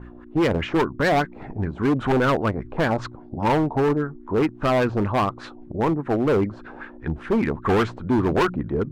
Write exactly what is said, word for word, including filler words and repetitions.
He had a short back, and his ribs went out like a cask, long quarter, great thighs and hocks, wonderful legs, and feet, of course, to do the work he did.